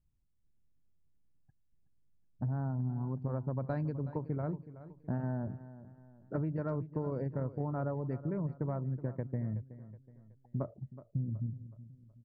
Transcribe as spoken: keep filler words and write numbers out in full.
हाँ हाँ, वो थोड़ा सा बताएंगे तुमको फिलहाल। अ, अभी जरा उसको एक फोन आ रहा है वो देख ले, उसके बाद में क्या कहते हैं। ब, हम्म, हम्म।